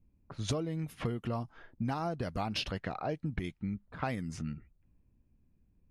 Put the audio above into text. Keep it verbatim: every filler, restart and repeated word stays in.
Solling-Völkler nahe der Bahnstrecke Altenbeken–Kaiensen.